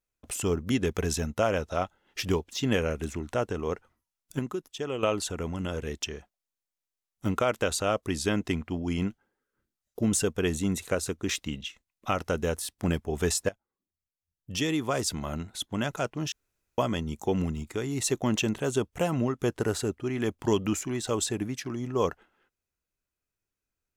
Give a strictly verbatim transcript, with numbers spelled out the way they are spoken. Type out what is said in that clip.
absorbit de prezentarea ta și de obținerea rezultatelor, încât celălalt să rămână rece. În cartea sa, Presenting to Win, Cum să prezinți ca să câștigi, arta de a-ți spune povestea, Jerry Weissman spunea că atunci când oamenii comunică, ei se concentrează prea mult pe trăsăturile produsului sau serviciului lor,